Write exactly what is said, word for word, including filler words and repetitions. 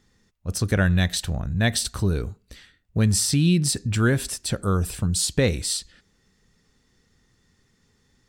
Let's look at our next one. Next clue. When seeds drift to Earth from space,